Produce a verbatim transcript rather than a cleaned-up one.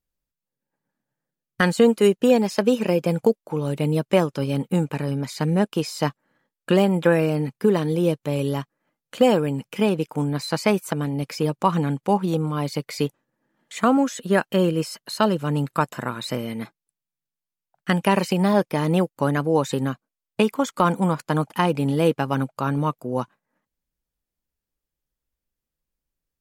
Hän syntyi pienessä vihreiden kukkuloiden ja peltojen ympäröimässä mökissä Glendraen kylän liepeillä Claren kreivikunnassa seitsemänneksi ja pahnan pohjimmaiseksi Shamus ja Eilis Sullivanin katraaseen. Hän kärsi nälkää niukkoina vuosina, ei koskaan unohtanut äidin leipävanukkaan makua